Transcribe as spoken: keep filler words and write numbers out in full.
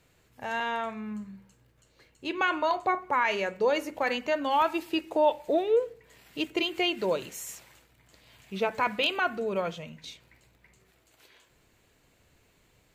Um, e mamão papaya, dois reais e quarenta e nove centavos, ficou um real e trinta e dois centavos. Já tá bem maduro, ó, gente.